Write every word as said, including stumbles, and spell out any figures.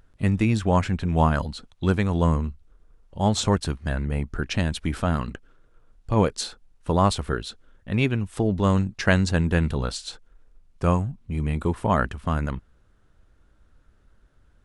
In these Washington wilds, living alone, all sorts of men may perchance be found, poets, philosophers, and even full-blown transcendentalists, though you may go far to find them.